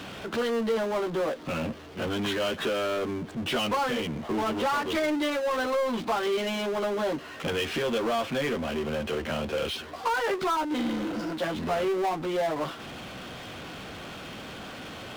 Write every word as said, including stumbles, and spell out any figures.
Clinton didn't want to do it. Right. And then you got um, John but, McCain. Well, John McCain didn't want to lose, buddy, and he didn't want to win. And they feel that Ralph Nader might even enter the contest. I thought, just, but he won't be ever.